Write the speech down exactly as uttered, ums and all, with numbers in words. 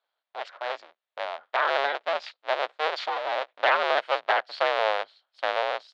That's crazy. Yeah. Down to Memphis, level four Salt Lake. Down to Memphis, back to Saint Louis. Saint Louis,